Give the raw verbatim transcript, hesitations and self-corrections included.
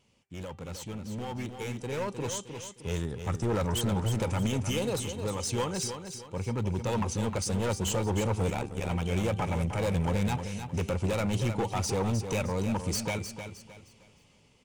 y la operación móvil, entre otros. El Partido de la Revolución Democrática también tiene sus observaciones. Por ejemplo, el diputado Marcelino Castañeda acusó al gobierno federal y a la mayoría parlamentaria de Morena de perfilar a México hacia un terrorismo fiscal.